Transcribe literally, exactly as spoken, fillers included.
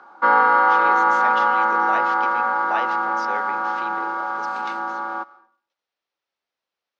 She is essentially the life-giving, life-conserving female of the species.